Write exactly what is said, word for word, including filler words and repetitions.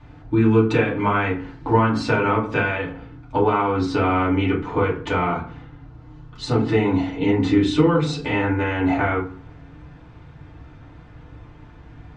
We looked at my grunt setup that allows uh, me to put uh, something into source and then have